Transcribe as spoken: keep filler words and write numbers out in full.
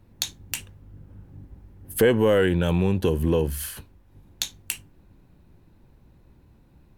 February na month of love.